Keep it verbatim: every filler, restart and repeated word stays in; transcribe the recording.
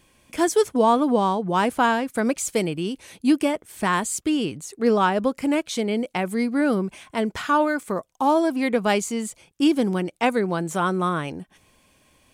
Because with wall-to-wall Wi-Fi from Xfinity, you get fast speeds, reliable connection in every room, and power for all of your devices, even when everyone's online.